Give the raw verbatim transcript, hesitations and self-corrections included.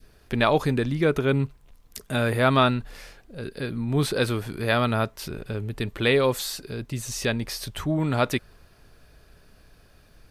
bin ja auch in der Liga drin. Äh, Hermann äh, muss, also Hermann hat äh, mit den Playoffs äh, dieses Jahr nichts zu tun, hatte